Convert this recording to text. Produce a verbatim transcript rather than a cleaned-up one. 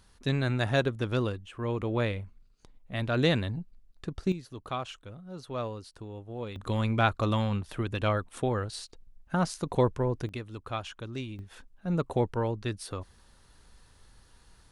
and the head of the village rode away, and Olenin, to please Lukashka as well as to avoid going back alone through the dark forest, asked the corporal to give Lukashka leave, and the corporal did so.